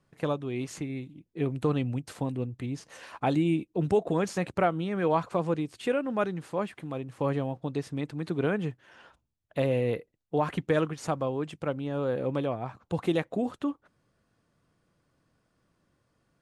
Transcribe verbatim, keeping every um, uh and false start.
aquela do Ace, eu me tornei muito fã do One Piece. Ali, um pouco antes, né, que pra mim é meu arco favorito. Tirando o Marineford, porque o Marineford é um acontecimento muito grande, é, o Arquipélago de Sabaody, pra mim, é, é o melhor arco. Porque ele é curto,